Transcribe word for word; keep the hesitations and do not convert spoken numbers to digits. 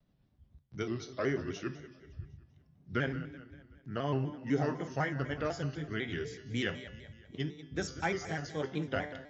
This I understood. Then now you have to find the metacentric radius, V M. In this I stands for intact.